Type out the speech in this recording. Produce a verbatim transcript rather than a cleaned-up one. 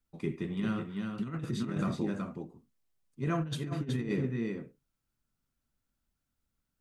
que tenía, que tenía no necesidad, no necesidad tampoco. Era una especie de, de